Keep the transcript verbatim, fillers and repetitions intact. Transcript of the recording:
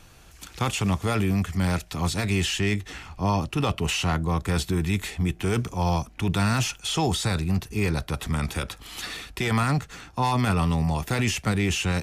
Tartsanak velünk, mert az egészség a tudatossággal kezdődik, mi több, a tudás szó szerint életet menthet. Témánk a melanóma felismerése